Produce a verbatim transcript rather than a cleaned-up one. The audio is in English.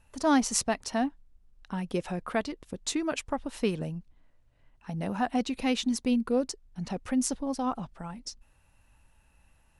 That I suspect her? I give her credit for too much proper feeling. I know her education has been good, and her principles are upright.